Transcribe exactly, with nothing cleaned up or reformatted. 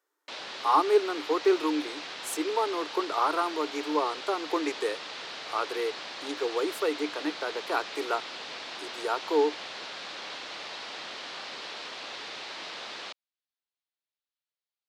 ಆಮೇಲ್ ನನ್ hotel ರೂಮ್ಲಿ cinema ನೋಡ್ಕೊಂಡ್ ಆರಾಮ್ವಾಗಿರುವ ಅಂತ ಅನ್ಕೊಂಡಿದ್ದೆ. ಆದ್ರೆ ಈಗ ವೈಫೈಗೆ ಕನೆಕ್ಟ್ ಆಗಕ್ಕೆ ಆಗ್ತಿಲ್ಲ. ಇದ್ಯಾಕೋ